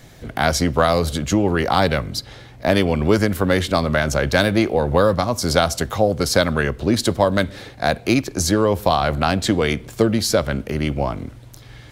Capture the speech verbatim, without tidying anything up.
as he browsed jewelry items. Anyone with information on the man's identity or whereabouts is asked to call the Santa Maria Police Department at eight zero five, nine two eight, three seven eight one.